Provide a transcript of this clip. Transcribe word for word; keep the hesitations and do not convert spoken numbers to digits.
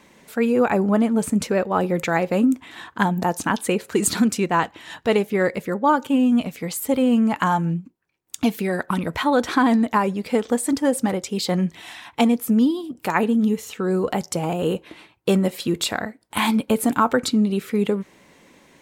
for you. I wouldn't listen to it while you're driving. Um, that's not safe. Please don't do that. But if you're if you're walking, if you're sitting, um, if you're on your Peloton, uh, you could listen to this meditation, and it's me guiding you through a day in the future. And it's an opportunity for you to